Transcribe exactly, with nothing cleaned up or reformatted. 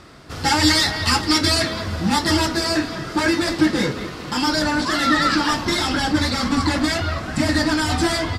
তাহলে আপনাদের মতামতের পরিপ্রেক্ষিতে আমাদের অনুষ্ঠান এখানে সমাপ্তি। আমরা এখানে গান করবো, যে যেখানে আছে